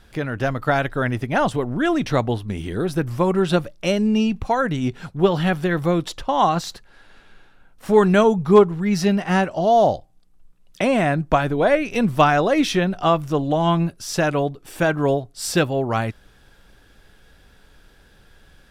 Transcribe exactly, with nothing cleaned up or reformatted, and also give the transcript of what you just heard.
or Democratic or anything else. What really troubles me here is that voters of any party will have their votes tossed for no good reason at all. And, by the way, in violation of the long-settled federal civil rights.